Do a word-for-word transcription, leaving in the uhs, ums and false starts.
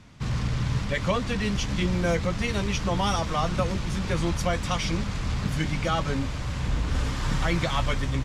Der konnte den, den Container nicht normal abladen. Da unten sind ja so zwei Taschen für die Gabeln eingearbeitet.